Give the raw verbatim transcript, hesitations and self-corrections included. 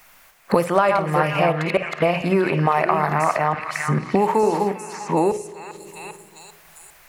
With light in my head, you in my arms. Woohoo!